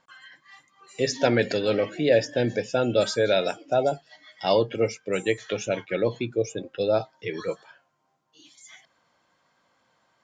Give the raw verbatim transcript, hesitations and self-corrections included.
Esta metodología está empezando a ser adaptada a otros proyectos arqueológicos en toda Europa.